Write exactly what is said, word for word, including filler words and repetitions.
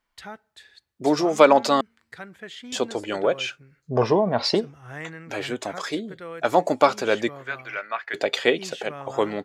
Bonjour Valentin, sur Tourbillon Watch. Bonjour, merci. Bah, je t'en prie. Avant qu'on parte à la découverte de la marque que tu as créée, qui s'appelle Remonte